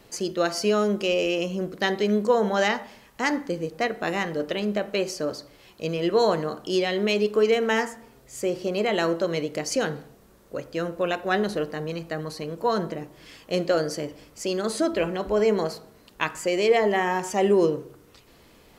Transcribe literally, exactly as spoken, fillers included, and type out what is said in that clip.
situación que es un tanto incómoda, antes de estar pagando treinta pesos en el bono, ir al médico y demás, se genera la automedicación, cuestión por la cual nosotros también estamos en contra. Entonces, si nosotros no podemos acceder a la salud